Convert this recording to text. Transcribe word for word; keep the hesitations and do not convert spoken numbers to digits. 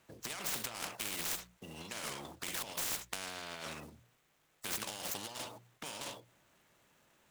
The answer to that is no, because um, there's not an awful lot, but